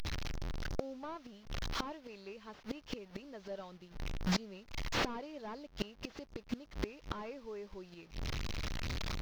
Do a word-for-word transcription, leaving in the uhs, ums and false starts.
ਉਮਾ ਵੀ ਹਰ ਵੇਲੇ ਹੱਸਦੀ ਖੇਡਦੀ ਨਜ਼ਰ ਆਉਂਦੀ, ਜਿਵੇਂ ਸਾਰੇ ਰਲ ਕੇ ਕਿਸੇ ਪਿਕਨਿਕ 'ਤੇ ਆਏ ਹੋਏ ਹੋਈਏ।